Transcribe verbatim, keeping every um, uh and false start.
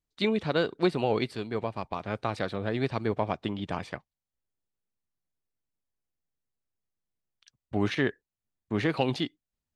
因为它的为什么我一直没有办法把它大小说出来？因为它没有办法定义大小，不是，不是空气，